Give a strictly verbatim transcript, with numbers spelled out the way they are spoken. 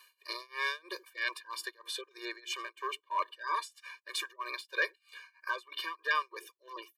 and fantastic episode of the Aviation Mentors podcast. Thanks for joining us today. As we count down with only